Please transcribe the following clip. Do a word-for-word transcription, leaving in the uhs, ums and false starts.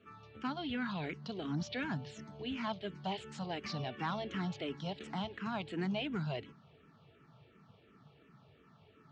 Follow your heart to Long's Drugs. We have the best selection of Valentine's Day gifts and cards in the neighborhood.